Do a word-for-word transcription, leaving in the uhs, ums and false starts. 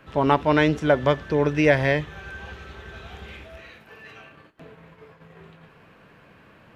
पौना पौना इंच लगभग तोड़ दिया है।